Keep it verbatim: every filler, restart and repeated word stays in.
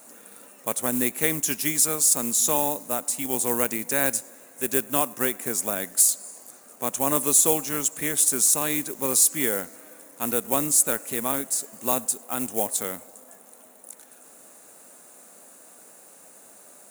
But when they came to Jesus and saw that he was already dead, they did not break his legs. But one of the soldiers pierced his side with a spear, and at once there came out blood and water.